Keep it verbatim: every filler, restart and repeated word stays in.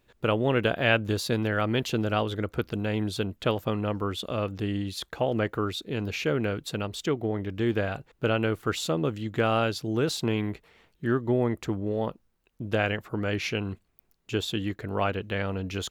but I wanted to add this in there. I mentioned that I was going to put the names and telephone numbers of these call makers in the show notes, and I'm still going to do that. But I know for some of you guys listening, you're going to want that information just so you can write it down and just